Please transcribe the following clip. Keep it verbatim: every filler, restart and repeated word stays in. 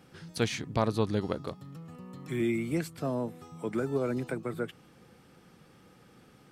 coś bardzo odległego. Jest to odległe, ale nie tak bardzo jak